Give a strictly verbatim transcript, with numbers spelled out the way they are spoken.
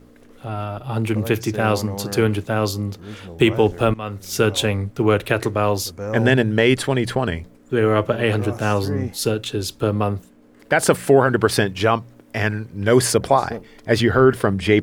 uh, one hundred fifty thousand to two hundred thousand people per month searching the word kettlebells. And then in May twenty twenty, we were up at eight hundred thousand searches per month. That's a four hundred percent jump and no supply. As you heard from J